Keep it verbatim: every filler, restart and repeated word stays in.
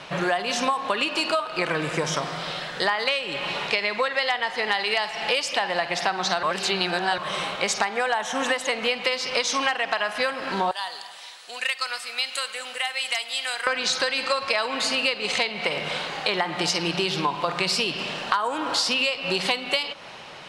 pluralismo político y religioso. La ley que devuelve la nacionalidad, esta de la que estamos hablando, española a sus descendientes, es una reparación moral, un reconocimiento de un grave y dañino error histórico que aún sigue vigente, el antisemitismo, porque sí, aún sigue vigente